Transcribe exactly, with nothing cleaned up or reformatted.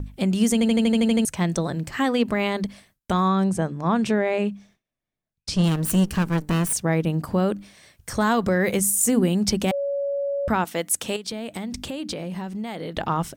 and using Kendall and Kylie brand thongs and lingerie. T M Z covered this, writing, quote, Klauber is suing to get profits K J and K J have netted off